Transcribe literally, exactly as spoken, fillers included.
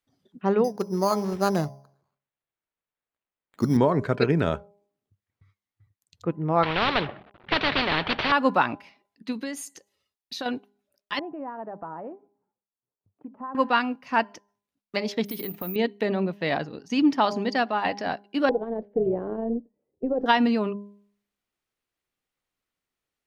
Hallo, guten Morgen, Susanne. Guten Morgen, Katharina. Guten Morgen, Norman. Katharina, die Targobank. Du bist schon einige Jahre dabei. Die Targobank hat, wenn ich richtig informiert bin, ungefähr also siebentausend Mitarbeiter, über dreihundert Filialen, über drei Millionen